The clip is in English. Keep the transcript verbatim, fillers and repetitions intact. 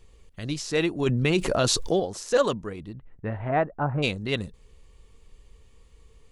And he said it would make us all celebrated that had a hand in it.